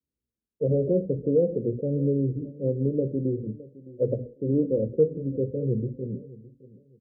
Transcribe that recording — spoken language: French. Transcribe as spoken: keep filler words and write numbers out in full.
On rencontre souvent cette terminologie en hématologie, en particulier dans la classification des leucémies.